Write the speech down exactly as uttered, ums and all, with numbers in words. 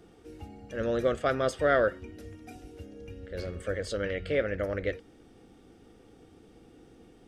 And I'm only going five miles per hour. Because I'm freaking swimming in a cave and I don't want to get